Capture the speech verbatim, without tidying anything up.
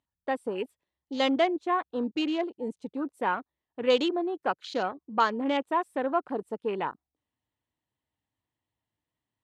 तसेच लंडनच्या इम्पिरियल इन्स्टिट्यूटचा रेडिमनी कक्ष बांधण्याचा सर्व खर्च केला.